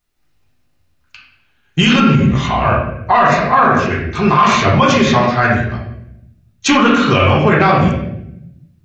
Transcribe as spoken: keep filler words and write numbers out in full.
一个女孩二十二岁，她拿什么去伤害你呢？就是可能会让你